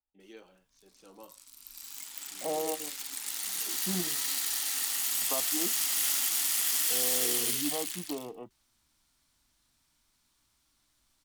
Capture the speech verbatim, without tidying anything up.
Meilleur, hein, sincèrement. Euh, sur le papier, euh, United est, est